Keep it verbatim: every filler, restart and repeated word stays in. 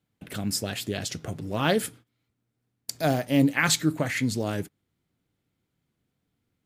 com slash the Astropub live uh, and ask your questions live.